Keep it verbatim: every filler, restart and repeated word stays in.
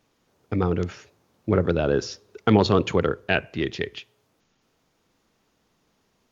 amount of whatever that is. I'm also on Twitter at D H H.